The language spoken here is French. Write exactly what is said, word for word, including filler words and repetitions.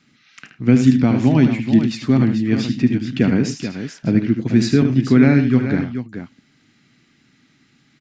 Vasile Parvan a étudié l'histoire à l'université de Bucarest avec le professeur Nicolae Iorga.